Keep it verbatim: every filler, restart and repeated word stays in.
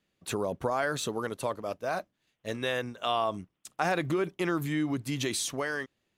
Terrell Pryor, so we're going to talk about that. And then um, I had a good interview with D J Swearing